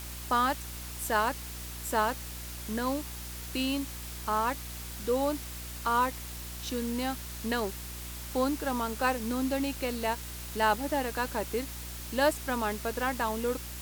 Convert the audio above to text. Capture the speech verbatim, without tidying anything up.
पांच सात सात णव तीन आठ दोन आठ शुन्य णव फोन क्रमांकार नोंदणी केल्ल्या लाभधारका खातीर लस प्रमाणपत्रां डावनलोड